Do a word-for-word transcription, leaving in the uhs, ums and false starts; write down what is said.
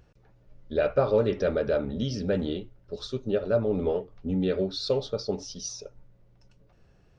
La parole est à Madame Lise Magnier, pour soutenir l'amendement numéro cent soixante-six.